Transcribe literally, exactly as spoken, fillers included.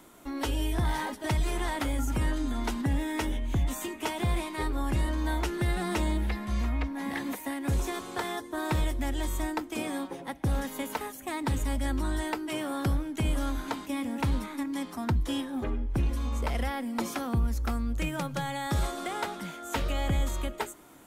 Mi a peligro arriesgándome y sin querer enamorándome. Dame esta noche para poder darle sentido a todas estas ganas, hagámoslo en vivo. Contigo, quiero relajarme contigo, cerrar mis ojos contigo. ¿Para dónde? Si quieres que te